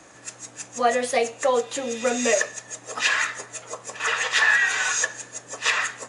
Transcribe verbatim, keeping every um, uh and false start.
Motorcycle to remove.